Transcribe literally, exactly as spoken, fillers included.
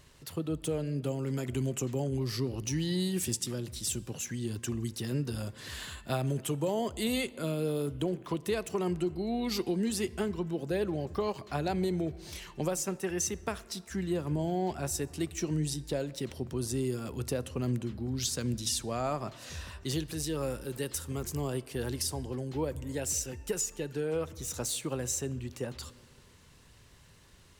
Titre d'automne dans le Mac de Montauban aujourd'hui, festival qui se poursuit tout le week-end à Montauban et euh, donc au Théâtre Olympe de Gouges, au musée Ingres-Bourdelle ou encore à la Mémo. On va s'intéresser particulièrement à cette lecture musicale qui est proposée au Théâtre Olympe de Gouges samedi soir. Et j'ai le plaisir d'être maintenant avec Alexandre Longo, alias Cascadeur, qui sera sur la scène du théâtre